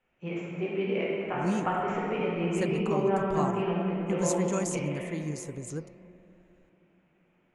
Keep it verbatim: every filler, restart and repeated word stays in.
Yes, they really uh, "Oui," participate and they said really Niccolo go around talking Caparra, about who was themselves. rejoicing in the free use of his lip